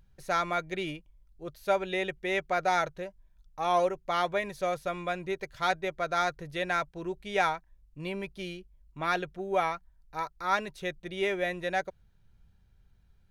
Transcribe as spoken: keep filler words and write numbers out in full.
सामग्री, उत्सव लेल पेय पदार्थ, आओर पाबनि सँ सम्बन्धित खाद्य पदार्थ जेना पुरुकिया, निमकी, मालपुआ आ आन क्षेत्रीय व्यञ्जनक।